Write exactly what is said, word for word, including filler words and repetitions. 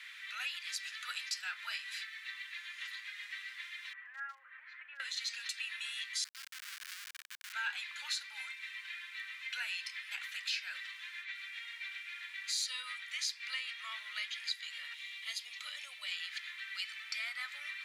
blade has been put into that wave. Now, this video is just going to be me about a possible Blade Netflix show. So, this Blade Marvel Legends figure has been put in a wave with Daredevil,